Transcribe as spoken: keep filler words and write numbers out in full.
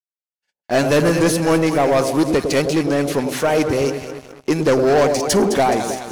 And then in this morning I was with a gentleman from Friday in the ward, two guys.